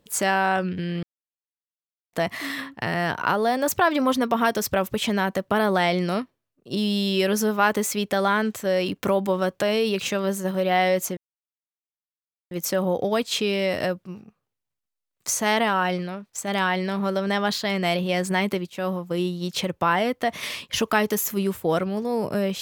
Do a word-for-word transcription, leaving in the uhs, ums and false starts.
Ця... Але насправді можна багато справ починати паралельно і розвивати свій талант, і пробувати, якщо ви загоряються від цього очі. Все реально, все реально. Головне ваша енергія. Знайте, від чого ви її черпаєте. Шукайте свою формулу.